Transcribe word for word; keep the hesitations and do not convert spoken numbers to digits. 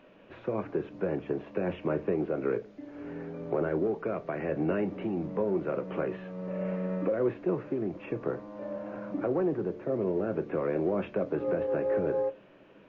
Off this bench and stashed my things under it. When I woke up, I had nineteen bones out of place. But I was still feeling chipper. I went into the terminal lavatory and washed up as best I could.